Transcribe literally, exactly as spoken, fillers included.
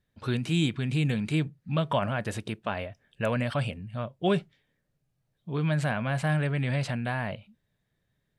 พื้นที่พื้นที่หนึ่งที่เมื่อก่อนเขาอาจจะสกิปไปอ่ะแล้ววันนี้เขาเห็นเขาอุ้ยอุ้ยมันสามารถสร้าง revenue ให้ฉันได้